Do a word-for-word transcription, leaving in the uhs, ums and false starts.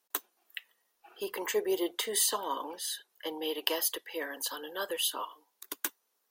He contributed two songs and made a guest appearance on another song.